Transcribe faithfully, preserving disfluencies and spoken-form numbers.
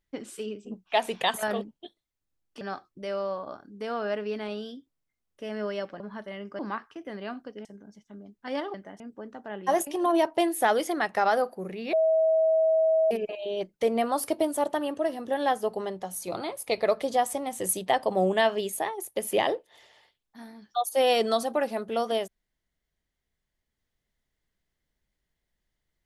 Sí, sí. Casi casco. No, que no, debo, debo ver bien ahí qué me voy a poner. Vamos a tener en cuenta. Más que tendríamos que tener entonces también. ¿Hay algo que tener en cuenta para el viaje? ¿Sabes que no había pensado y se me acaba de ocurrir? Eh, tenemos que pensar también, por ejemplo, en las documentaciones, que creo que ya se necesita como una visa especial. Ah, No sé, no sé, por ejemplo, de